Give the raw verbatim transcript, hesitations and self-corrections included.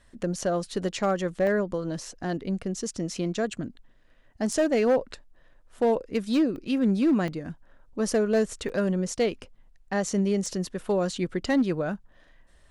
themselves to the charge of variableness and inconsistency in judgment. And so they ought. For if you, even you, my dear, were so loath to own a mistake, as in the instance before us you pretend you were,